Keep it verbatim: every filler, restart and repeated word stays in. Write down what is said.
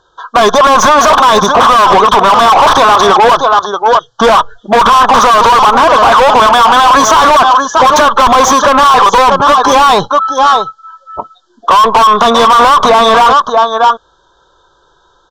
Đẩy tiếp lên giữa dốc này thì cung cờ của cái thủ mèo mèo không thể làm gì được luôn, thể làm gì được luôn. Kìa, một hai cung giờ thôi bắn hết được vài gỗ của mèo mèo, mèo đi sai luôn. Một trận cầm a xê cân hai của Tôm, cực kỳ hay, cực kỳ hay. Còn còn thanh niên mang lớp thì anh ấy đang thì anh ấy đang